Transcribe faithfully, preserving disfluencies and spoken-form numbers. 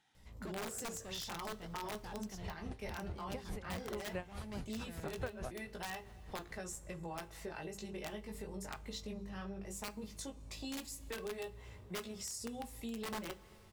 Großes Shoutout und Danke an euch alle, die für den Ö drei Podcast Award für Alles Liebe Erika für uns abgestimmt haben. Es hat mich zutiefst berührt, wirklich so viele nette